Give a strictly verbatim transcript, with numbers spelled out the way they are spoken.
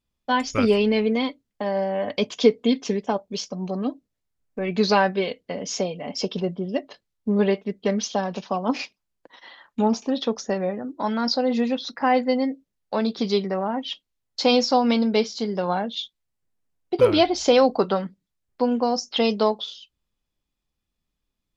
Ben işte Süper. yayın evine e, etiketleyip tweet atmıştım bunu. Böyle güzel bir e, şeyle, şekilde dizip. Bunu retweetlemişlerdi falan. Monster'ı çok severim. Ondan sonra Jujutsu Kaisen'in on iki cildi var. Chainsaw Man'in beş cildi var. Bir de bir Evet. ara şey okudum. Bungo Stray Dogs